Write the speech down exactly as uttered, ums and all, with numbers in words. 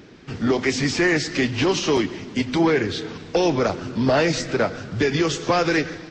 Lo que sí sé es que yo soy y tú eres obra maestra de Dios Padre.